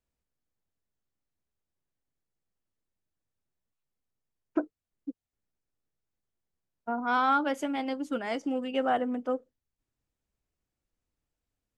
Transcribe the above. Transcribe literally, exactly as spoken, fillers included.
हाँ वैसे मैंने भी सुना है इस मूवी के बारे में तो।